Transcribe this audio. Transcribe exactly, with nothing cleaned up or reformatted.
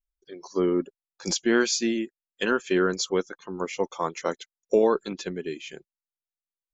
include conspiracy, interference with a commercial contract, or intimidation.